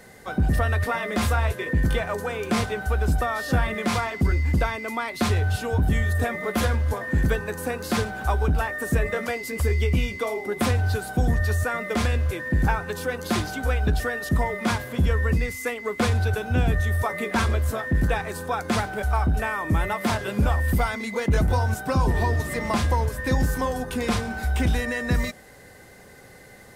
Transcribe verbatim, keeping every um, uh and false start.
Trying to climb inside it, get away, heading for the stars, shining vibrant. Dynamite shit, short views, temper, temper. Vent the tension, I would like to send a mention to your ego. Pretentious fools just sound demented. Out the trenches, you ain't the trench coat mafia, and this ain't revenge of the nerd, you fucking amateur. That is fuck, wrap it up now, man, I've had enough. Find me where the bombs blow, holes in my throat, still smoking, killing enemies.